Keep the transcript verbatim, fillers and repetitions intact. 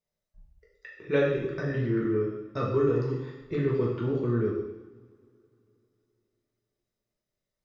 L'aller a lieu le à Bologne et le retour le.